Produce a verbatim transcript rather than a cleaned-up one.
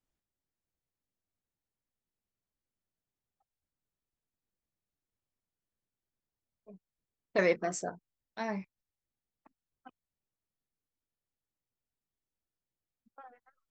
Je savais pas ça. Ah ouais.